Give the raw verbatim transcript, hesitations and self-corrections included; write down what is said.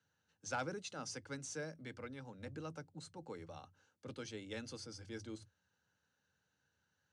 Závěrečná sekvence by pro něho nebyla tak uspokojivá, protože jen co se s hvězdou